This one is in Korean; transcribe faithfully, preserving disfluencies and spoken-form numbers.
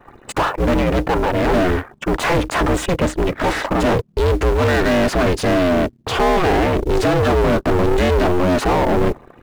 자, 이번에 이랬단 말이에요. 좀 잘 잡을 수 있겠습니까? 이제 이 부분에 대해서 이제 처음에 이전 정부였던 문재인 정부에서